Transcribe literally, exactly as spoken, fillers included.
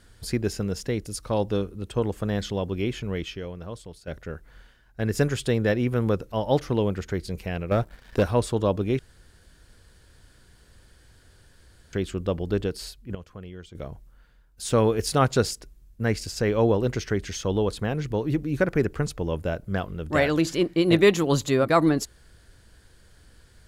See this in the States. It's called the, the total financial obligation ratio in the household sector. And it's interesting that even with ultra low interest rates in Canada, the household obligation rates were double digits, you know, twenty years ago. So it's not just nice to say, oh, well, interest rates are so low, it's manageable. You, you got to pay the principal of that mountain of debt. Right, at least in, individuals and, do. Governments